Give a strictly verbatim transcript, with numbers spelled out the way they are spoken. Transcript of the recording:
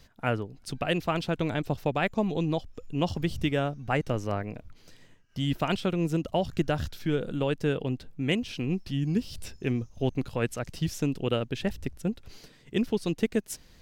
Also zu beiden Veranstaltungen einfach vorbeikommen und noch, noch wichtiger weitersagen. Die Veranstaltungen sind auch gedacht für Leute und Menschen, die nicht im Roten Kreuz aktiv sind oder beschäftigt sind. Infos und Tickets